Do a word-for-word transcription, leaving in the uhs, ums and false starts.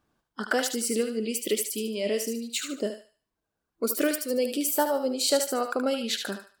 А каждый зеленый лист растения разве не чудо? Устройство ноги самого несчастного комаришка.